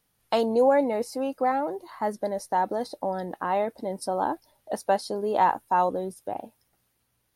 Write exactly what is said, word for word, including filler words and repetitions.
A newer nursery ground has been established on Eyre Peninsula, especially at Fowler's Bay.